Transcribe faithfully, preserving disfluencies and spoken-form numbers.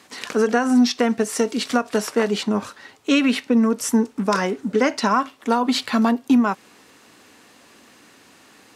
Also das ist ein Stempelset. Ich glaube, das werde ich noch ewig benutzen, weil Blätter, glaube ich, kann man immer